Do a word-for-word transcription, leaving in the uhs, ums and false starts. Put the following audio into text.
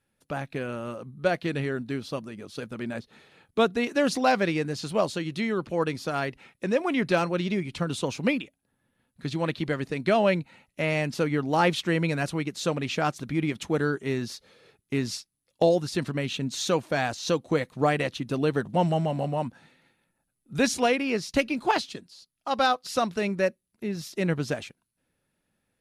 back uh, back in here and do something. You'll say that'd be nice. But the, there's levity in this as well. So you do your reporting side, and then when you're done, what do you do? You turn to social media because you want to keep everything going. And so you're live streaming, and that's why we get so many shots. The beauty of Twitter is is all this information so fast, so quick, right at you, delivered. Wum, wum, wum, wum, wum. This lady is taking questions about something that is in her possession.